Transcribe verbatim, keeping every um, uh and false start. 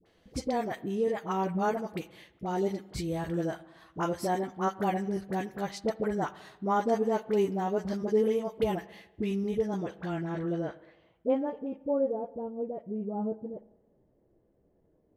ാണ് ഈ ഒരു ആർഭാടമൊക്കെ പലരും ചെയ്യാറുള്ളത്. അവസാനം ആ കടം തീർക്കാൻ കഷ്ടപ്പെടുന്ന മാതാപിതാക്കളെയും നവദമ്പതികളെയും ഒക്കെയാണ് പിന്നീട് നമ്മൾ കാണാറുള്ളത്. എന്നാൽ ഇപ്പോഴിതാ തങ്ങളുടെ വിവാഹത്തിന്